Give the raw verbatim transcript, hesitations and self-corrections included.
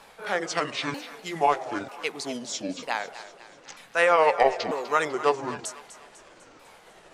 Paying attention, you might think it was all sorted out. They are, after all, running the government.